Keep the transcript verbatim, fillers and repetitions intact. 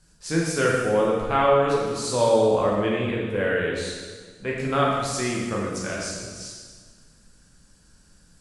Since therefore the powers of the soul are many and various, they cannot proceed from its essence.